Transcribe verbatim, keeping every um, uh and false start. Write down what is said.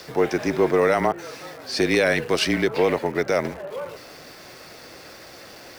Por este tipo de programa sería imposible poderlos concretar, ¿no?